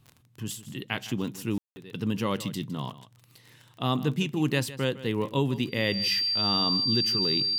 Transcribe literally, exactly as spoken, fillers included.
actually went through with it, but the majority did not. Um, the people were desperate. They were over the edge, um, literally.